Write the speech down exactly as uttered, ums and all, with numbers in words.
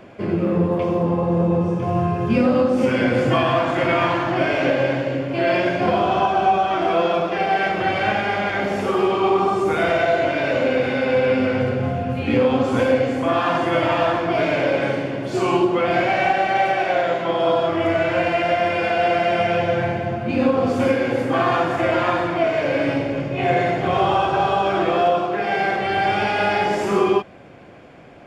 Dios es más grande que todo lo que me sucede. Dios es más grande, supremo Rey. Dios es más grande que todo lo que me sucede.